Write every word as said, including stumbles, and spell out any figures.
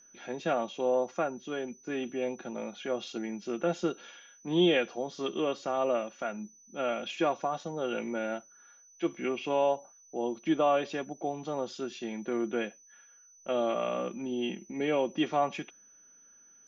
很想说犯罪这一边可能需要实名制，但是你也同时扼杀了反呃需要发声的人们。就比如说我遇到一些不公正的事情，对不对？呃，你没有地方去